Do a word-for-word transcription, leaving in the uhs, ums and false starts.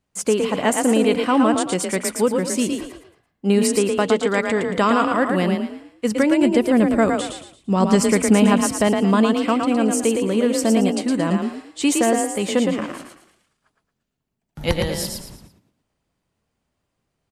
State had estimated how much districts would receive. New State Budget Director Donna Arduin is bringing a different approach. While districts may have spent money counting on the state later sending it to them, she says they shouldn't have. It is